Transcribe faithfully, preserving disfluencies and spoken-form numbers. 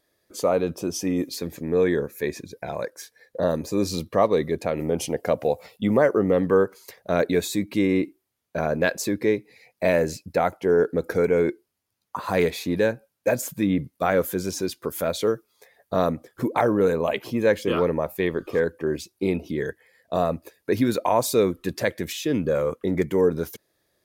Excited to see some familiar faces, Alex. Um, so this is probably a good time to mention a couple. You might remember uh, Yosuke uh, Natsuki as Doctor Makoto Hayashida. That's the biophysicist professor um, who I really like. He's actually yeah. one of my favorite characters in here. Um, but he was also Detective Shindo in Ghidorah the Three.